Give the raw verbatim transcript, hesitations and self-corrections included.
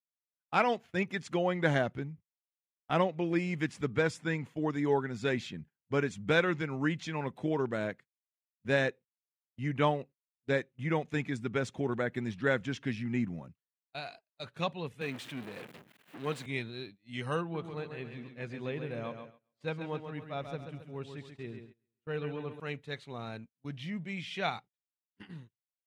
I don't think it's going to happen. I don't believe it's the best thing for the organization, but it's better than reaching on a quarterback that you don't that you don't think is the best quarterback in this draft just because you need one. Uh, a couple of things to that. Once again, you heard what Clinton, as he, as he laid it out, seven one three, five seven two, four six one zero, trailer Wheel and Frame text line. Would you be shocked